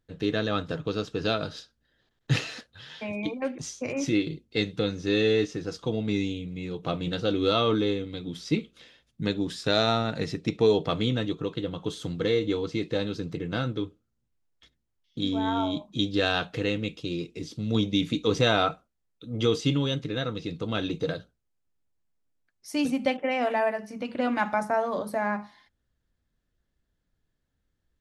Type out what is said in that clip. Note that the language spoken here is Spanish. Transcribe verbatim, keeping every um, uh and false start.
te ir a levantar cosas pesadas. Eh, Y- ok. Sí, entonces esa es como mi, mi dopamina saludable, me gusta, sí, me gusta ese tipo de dopamina, yo creo que ya me acostumbré, llevo siete años entrenando y, Wow. y ya créeme que es muy difícil, o sea, yo si no voy a entrenar me siento mal, literal. Sí, sí te creo, la verdad sí te creo, me ha pasado, o sea,